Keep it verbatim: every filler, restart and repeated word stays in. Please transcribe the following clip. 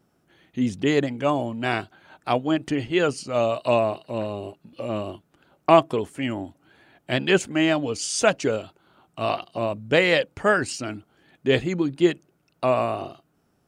He's dead and gone now. I went to his uh, uh, uh, uh, uncle's funeral, and this man was such a, a, a bad person that he would get uh,